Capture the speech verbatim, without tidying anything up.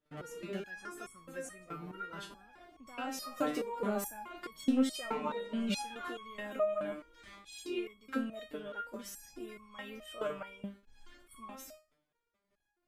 Da, sunt foarte bucuroasă. Deci nu știam niște lucruri română și de când merg la curs e mai ușor, mai frumos.